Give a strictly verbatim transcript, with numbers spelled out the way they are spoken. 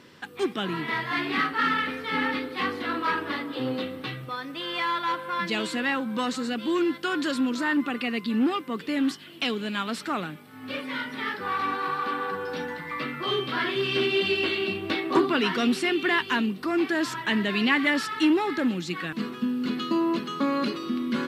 Futbolí. Bon dia a la família. Ja ho sabeu, bosses a punt, tots esmorzant, perquè d'aquí molt poc temps heu d'anar a l'escola. Un pelí, com sempre, amb contes, endevinalles i molta música.